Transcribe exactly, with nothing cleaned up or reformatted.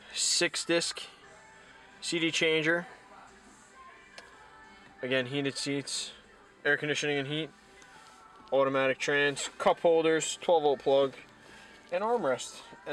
six disc C D changer. Again, heated seats, air conditioning and heat, automatic trans, cup holders, twelve volt plug, and armrest.